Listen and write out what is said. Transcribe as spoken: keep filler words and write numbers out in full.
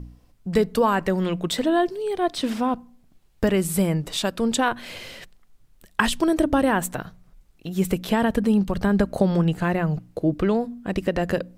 de toate unul cu celălalt, nu era ceva prezent. Și atunci aș pune întrebarea asta. Este chiar atât de importantă comunicarea în cuplu? Adică dacă